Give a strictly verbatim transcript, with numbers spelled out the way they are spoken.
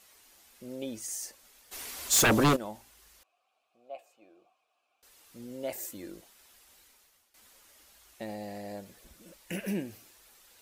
niece, sobrino, nephew, nephew. Um,